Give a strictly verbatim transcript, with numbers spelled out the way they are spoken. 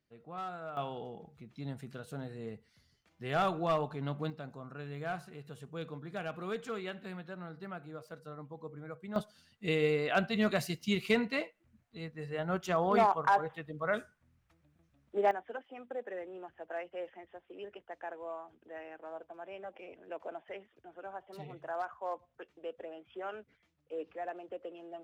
adecuada o que tienen filtraciones de, de agua o que no cuentan con red de gas, esto se puede complicar. Aprovecho y antes de meternos en el tema que iba a hacer tratar un poco Primeros Pinos, eh, ¿han tenido que asistir gente eh, desde anoche a hoy no, por, a... por este temporal? Mira, nosotros siempre prevenimos a través de Defensa Civil, que está a cargo de Roberto Moreno, que lo conocés. Nosotros hacemos sí. un trabajo de prevención, eh, claramente teniendo en